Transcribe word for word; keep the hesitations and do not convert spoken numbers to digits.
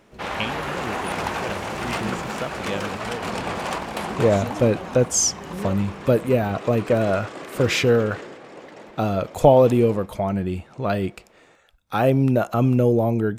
paint and everything. Redo some stuff together. Yeah, but that's funny. But yeah, like uh, for sure, uh, quality over quantity. Like I'm no, I'm no longer